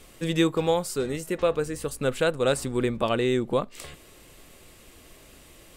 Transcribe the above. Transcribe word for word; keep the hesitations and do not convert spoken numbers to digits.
Cette vidéo commence, n'hésitez pas à passer sur Snapchat, voilà, si vous voulez me parler ou quoi.